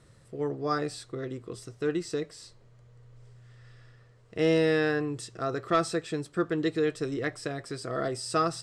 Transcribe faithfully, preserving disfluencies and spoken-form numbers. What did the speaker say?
four y squared equals to thirty-six. And uh, the cross sections perpendicular to the x-axis are isosceles.